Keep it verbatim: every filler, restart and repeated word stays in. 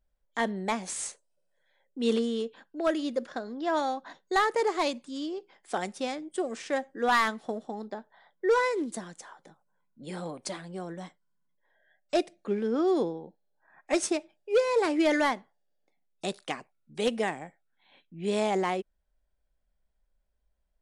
A mess。 米莉，茉莉的朋友，拉带的海迪，房间总是乱哄哄的，乱糟糟的，又脏又乱。It grew， 而且越来越乱。It got bigger， 越来